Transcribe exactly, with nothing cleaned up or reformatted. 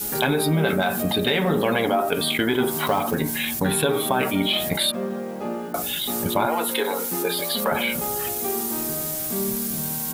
And this is Minute Math, and today we're learning about the distributive property. We simplify each expression. If I was given this expression,